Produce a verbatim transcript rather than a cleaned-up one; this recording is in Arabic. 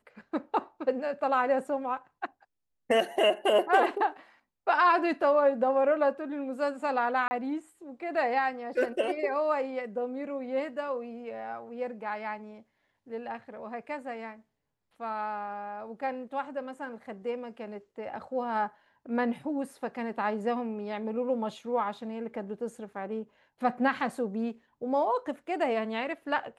بدنا طلع عليها سمعة. فقعدوا يدوروا لها طول المسلسل على عريس وكده، يعني عشان ايه هو ضميره يهدى ويرجع يعني للآخرة وهكذا يعني. ف وكانت واحدة مثلا الخدامة كانت أخوها منحوس، فكانت عايزاهم يعملوا له مشروع عشان هي اللي كانت بتصرف عليه، فاتنحسوا بيه ومواقف كده يعني. عرف لا